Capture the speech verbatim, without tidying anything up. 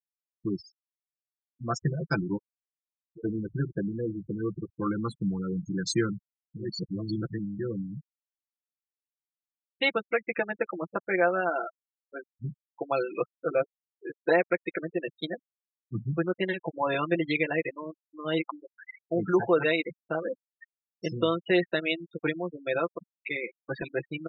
pues, más que nada caluroso. Pero me imagino que también hay que tener otros problemas como la ventilación, ¿no? Sí, pues prácticamente como está pegada, pues, ¿sí? como a los, a las, está prácticamente en la esquina, uh-huh. pues no tiene como de dónde le llegue el aire, no no hay como un flujo de aire, ¿sabes? Sí. Entonces también sufrimos de humedad porque pues el vecino